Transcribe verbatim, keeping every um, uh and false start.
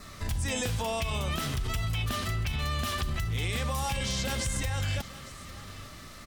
телефон и больше всех